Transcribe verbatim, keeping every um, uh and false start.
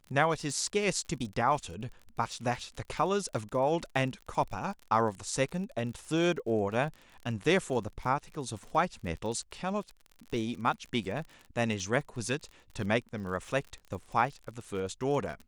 Now it is scarce to be doubted but that the colours of gold and copper are of the second and third order, and therefore the particles of white metals cannot be much bigger than is requisite to make them reflect the white of the first order.